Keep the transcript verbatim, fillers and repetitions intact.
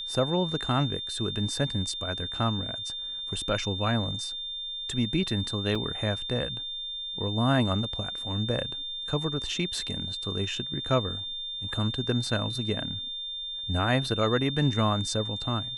several of the convicts who had been sentenced by their comrades for special violence to be beaten till they were half dead, or lying on the platform bed, covered with sheepskins till they should recover and come to themselves again. Knives had already been drawn several times,